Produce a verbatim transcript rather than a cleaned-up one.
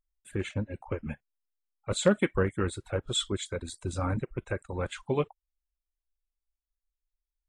efficient equipment. A circuit breaker is a type of switch that is designed to protect electrical equipment